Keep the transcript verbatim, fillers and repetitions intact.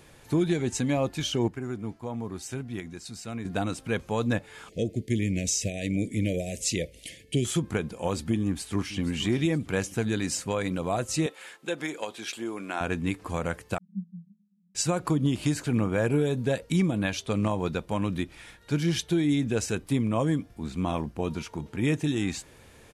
Studija, već sam ja otišao u Privrednu komoru Srbije, gde su se oni danas pre podne okupili na sajmu inovacija. Tu su pred ozbiljnim stručnim žirijem predstavljali svoje inovacije da bi otišli u naredni korak tako. Svako od njih iskreno veruje da ima nešto novo da ponudi tržištu i da sa tim novim, uz malu podršku prijatelja i